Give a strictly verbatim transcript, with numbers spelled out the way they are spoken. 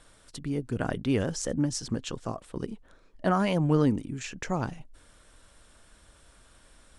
"To be a good idea," said Missus Mitchell thoughtfully, "and I am willing that you should try."